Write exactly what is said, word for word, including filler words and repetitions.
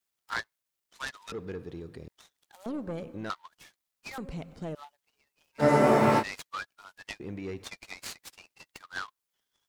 I played a little bit of video games. A little bit? Not much. You don't pay, play a lot of video games. But uh, the new N B A two K sixteen did come out.